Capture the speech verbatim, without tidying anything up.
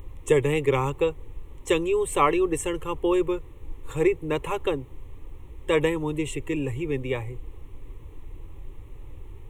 जॾहिं ग्राहक चङियूं साड़ियूं ॾिसण खां पोइ बि ख़रीद नथा कनि, तॾहिं मुंहिंजी शिकिल लही वेंदी आहे।